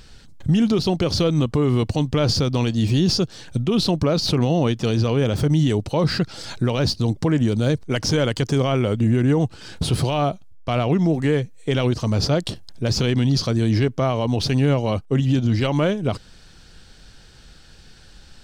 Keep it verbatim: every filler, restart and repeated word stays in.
mille deux cents personnes peuvent prendre place dans l'édifice. deux cents places seulement ont été réservées à la famille et aux proches. Le reste donc pour les Lyonnais. L'accès à la cathédrale du Vieux-Lyon se fera par la rue Mourguet et la rue Tramassac. La cérémonie sera dirigée par Monseigneur Olivier de Germay.